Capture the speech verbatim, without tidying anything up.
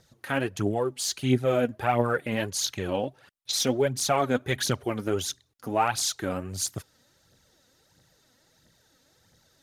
kind of dwarves Kiva in power and skill. So when Saga picks up one of those glass guns, the